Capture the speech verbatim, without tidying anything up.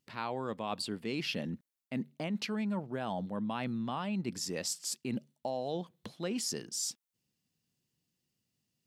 power of observation and entering a realm where my mind exists in all places.